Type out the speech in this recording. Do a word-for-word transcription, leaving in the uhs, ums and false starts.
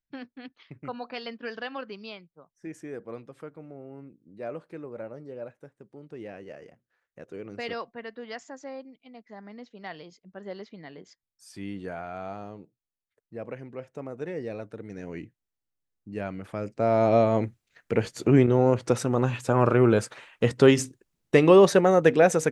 Como que le entró el remordimiento. Sí, sí, de pronto fue como un, ya los que lograron llegar hasta este punto, ya, ya, ya, ya tuvieron suerte. Pero, pero tú ya estás en, en exámenes finales, en parciales finales. Sí, ya, ya por ejemplo esta materia ya la terminé hoy. Ya me falta, pero est- uy no, estas semanas están horribles. Estoy, tengo dos semanas de clases